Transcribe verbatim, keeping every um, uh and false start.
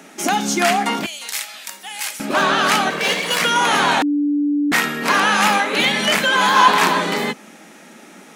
Touch your king. Power in the blood. Power in the blood.